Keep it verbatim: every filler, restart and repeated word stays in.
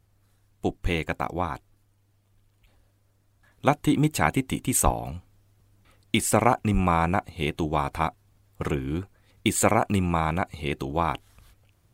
ปุพเพกตวาทลัทธิมิจฉาทิฏฐิที่สองอิสระนิมมานะเหตุวาทะหรืออิสระนิมมานะเหตุวาท